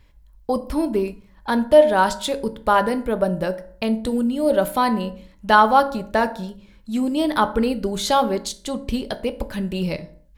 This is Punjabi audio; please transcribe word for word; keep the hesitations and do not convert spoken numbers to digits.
ਉੱਥੋਂ ਦੇ ਅੰਤਰਰਾਸ਼ਟਰੀ ਉਤਪਾਦਨ ਪ੍ਰਬੰਧਕ ਐਂਟੋਨੀਓ ਰੱਫਾ ਨੇ ਦਾਅਵਾ ਕੀਤਾ ਕਿ ਯੂਨੀਅਨ ਆਪਣੇ ਦੋਸ਼ਾਂ ਵਿੱਚ ਝੂਠੀ ਅਤੇ ਪਖੰਡੀ ਹੈ।